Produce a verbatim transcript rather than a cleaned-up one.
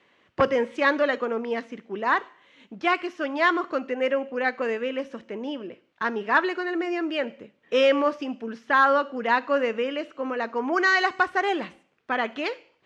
potenciando la economía circular, ya que soñamos con tener un Curacao de Vélez sostenible, amigable con el medio ambiente. Hemos impulsado a Curacao de Vélez como la comuna de las pasarelas. ¿Para qué?